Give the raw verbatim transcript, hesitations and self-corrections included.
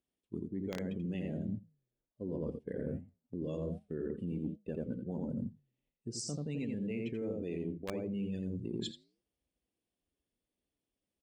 with regard to man, a love affair, love for any definite woman, is something in the nature of a widening of the